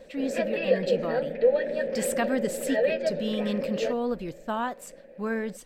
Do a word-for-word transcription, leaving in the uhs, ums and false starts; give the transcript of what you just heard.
Mysteries of your energy body. Discover the secret to being in control of your thoughts, words,